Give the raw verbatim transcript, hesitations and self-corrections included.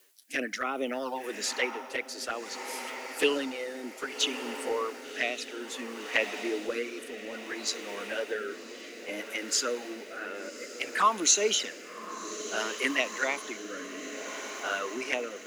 kind of driving all over the state of Texas. I was filling in, preaching for pastors who had to be away for one reason or another. And, and so uh, in conversation uh, in that drafting room, uh, we had a